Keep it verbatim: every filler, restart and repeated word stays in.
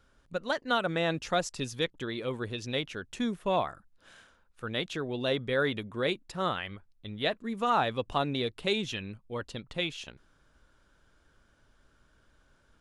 But let not a man trust his victory over his nature too far, for nature will lay buried a great time, and yet revive upon the occasion or temptation.